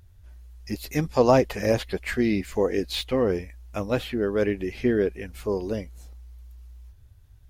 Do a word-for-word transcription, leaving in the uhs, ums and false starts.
It's impolite to ask a tree for its story unless you are ready to hear it in full length.